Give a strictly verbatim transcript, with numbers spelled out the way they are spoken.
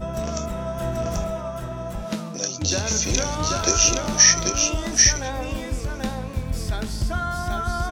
Найди фильм «Ты живущий».